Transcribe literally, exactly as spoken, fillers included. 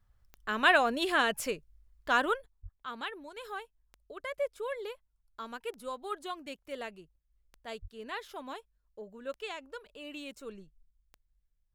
আমার অনীহা আছে কারণ আমার মনে হয় ওটাতে চড়লে আমাকে জবরজং দেখতে লাগে, তাই কেনার সময় ওগুলোকে একদম এড়িয়ে চলি।